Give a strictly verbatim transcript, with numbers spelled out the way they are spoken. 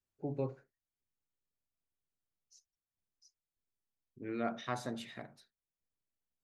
كوبر. لا، حسن شحات.